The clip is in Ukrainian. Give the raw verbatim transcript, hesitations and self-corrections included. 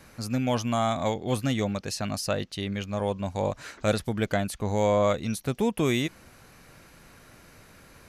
З ним можна ознайомитися на сайті Міжнародного республіканського інституту. І